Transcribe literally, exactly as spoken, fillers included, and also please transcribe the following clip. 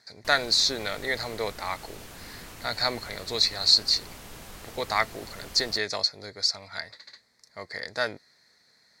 但是呢，因为他们都有打鼓，那他们可能有做其他事情，不过打鼓可能间接造成这个伤害。OK， 但